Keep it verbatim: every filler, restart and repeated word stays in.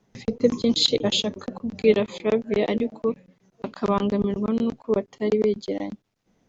afite byinshi ashaka kubwira Flavia ariko akabangamirwa n'uko batari begeranye